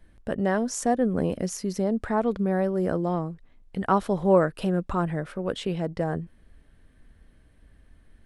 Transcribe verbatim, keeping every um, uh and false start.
But now suddenly, as Suzanne prattled merrily along, an awful horror came upon her for what she had done.